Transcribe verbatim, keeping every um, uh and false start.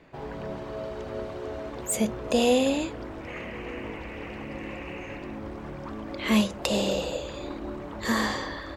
吸って吐いて、はぁ